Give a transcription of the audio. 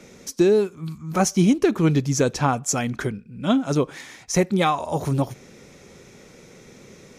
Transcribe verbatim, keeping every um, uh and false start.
was die Hintergründe dieser Tat sein könnten. Ne? Also es hätten ja auch noch